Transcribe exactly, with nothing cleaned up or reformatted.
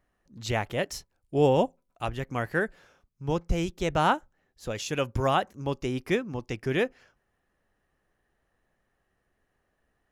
jacket wo object marker 持っていけば so I should have brought 持っていく持ってくる